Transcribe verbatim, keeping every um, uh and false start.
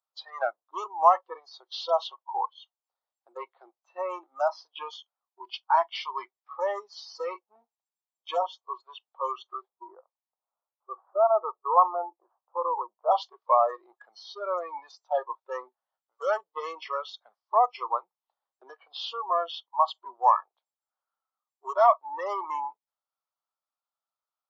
contain a good marketing success, of course, and they contain messages which actually praise Satan, just as this post does here. So Senator Dorman is totally justified in considering this type of thing very dangerous and fraudulent, and the consumers must be warned. Without naming